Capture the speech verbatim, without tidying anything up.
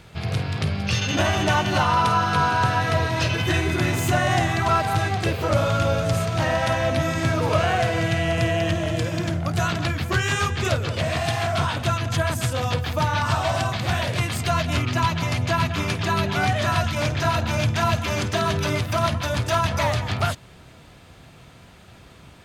You may not lie, the things we say, what's the difference anyway? We're gonna be real good, yeah, right. We're gonna dress so fine, okay. It's doggy, doggy, doggy, doggy, doggy, doggy, doggy, doggy, from the doggy.